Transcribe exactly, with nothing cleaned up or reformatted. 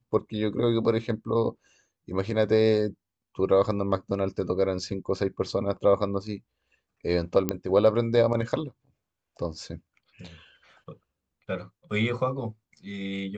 Porque yo creo que, por ejemplo, imagínate tú trabajando en McDonald's, te tocaran cinco o seis personas trabajando así, eventualmente igual aprendes a manejarlo. Entonces, Mm. Claro. Oye, Joaco, y yo